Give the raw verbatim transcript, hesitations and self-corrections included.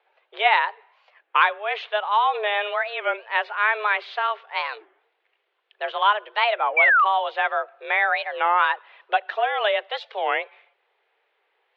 Yet, I wish that all men were even as I myself am. There's a lot of debate about whether Paul was ever married or not, but clearly at this point,